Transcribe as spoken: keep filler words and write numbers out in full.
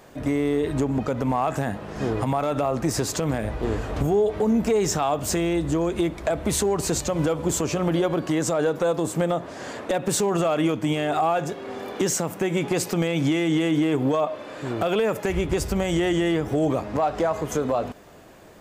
कि जो मुकदमात हैं, हमारा अदालती सिस्टम है, वो उनके हिसाब से जो एक एपिसोड सिस्टम, जब कोई सोशल मीडिया पर केस आ जाता है तो उसमें ना एपिसोड्स आ रही होती हैं। आज इस हफ्ते की किस्त में ये ये ये हुआ, अगले हफ्ते की किस्त में ये ये होगा। वाह, क्या खूबसूरत बात।